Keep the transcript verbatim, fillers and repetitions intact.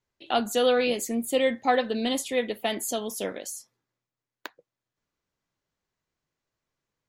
Auxiliary is considered part of the Ministry of Defence Civil Service.